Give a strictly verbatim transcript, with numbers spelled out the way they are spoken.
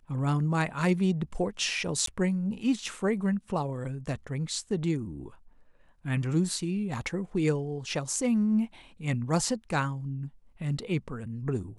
Around my ivied porch shall spring each fragrant flower that drinks the dew, and Lucy at her wheel shall sing in russet gown and apron blue.